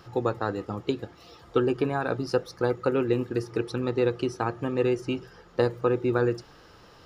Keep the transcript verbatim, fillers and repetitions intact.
आपको बता देता हूँ, ठीक है। तो लेकिन यार अभी सब्सक्राइब कर लो, लिंक डिस्क्रिप्शन में दे रखी है, साथ में मेरे इसी टेक फॉर एपी वाले